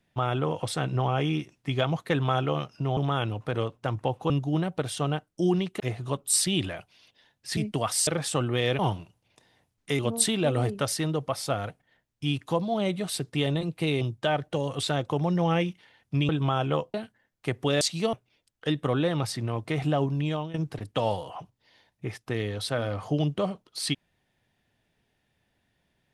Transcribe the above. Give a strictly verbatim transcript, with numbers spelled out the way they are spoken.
malo, o sea, no hay, digamos que el malo no es humano, pero tampoco ninguna persona única es Godzilla. Si Sí. tú haces resolver, no, eh, Ok. Godzilla los está haciendo pasar y cómo ellos se tienen que entrar todo, o sea, cómo no hay ni el malo que pueda ser el problema, sino que es la unión entre todos. Este, o sea, juntos, sí,